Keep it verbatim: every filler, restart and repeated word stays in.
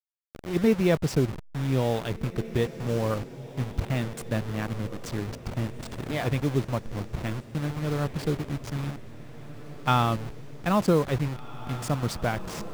it made the episode feel, I think, a bit more intense than the animated series tends to. Yeah. I think it was much more tense than any other episode that we've seen. Um, and also, I think, in some respects,